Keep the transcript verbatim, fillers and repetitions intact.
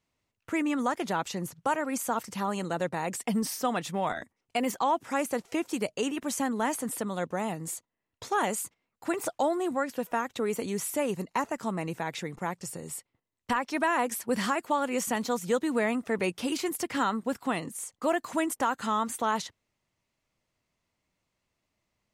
premium luggage options, buttery soft Italian leather bags, and so much more. And is all priced at fifty to eighty percent less than similar brands. Plus, Quince only works with factories that use safe and ethical manufacturing practices. Pack your bags with high-quality essentials you'll be wearing for vacations to come with Quince. Go to quince.com slash